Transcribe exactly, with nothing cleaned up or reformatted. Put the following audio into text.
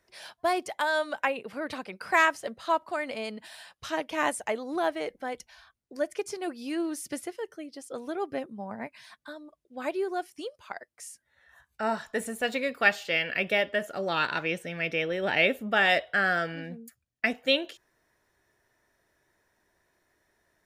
But, um, I we were talking crafts and popcorn and podcasts. I love it, but let's get to know you specifically just a little bit more. Um, why do you love theme parks? Oh, this is such a good question. I get this a lot, obviously, in my daily life, but um, Mhm. I think